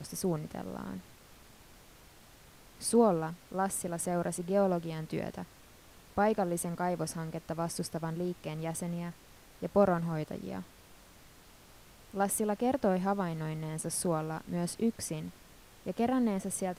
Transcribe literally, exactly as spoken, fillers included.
suunnitellaan. Suolla Lassila seurasi geologian työtä, paikallisen kaivoshanketta vastustavan liikkeen jäseniä ja poronhoitajia. Lassila kertoi havainnoineensa suolla myös yksin ja keränneensa sieltä